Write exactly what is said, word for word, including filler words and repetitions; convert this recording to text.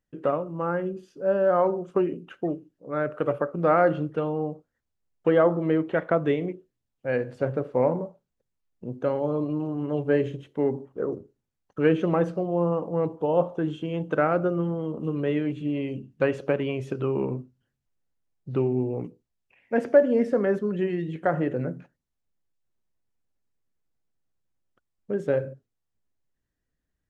e tal, mas é algo foi, tipo, na época da faculdade, então foi algo meio que acadêmico, é, de certa forma. Então eu não, não vejo, tipo, eu vejo mais como uma, uma porta de entrada no, no meio de, da experiência do, do, da experiência mesmo de, de carreira, né? Pois é.